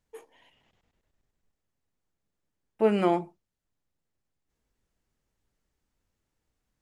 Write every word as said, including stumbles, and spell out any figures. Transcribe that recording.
Pues no.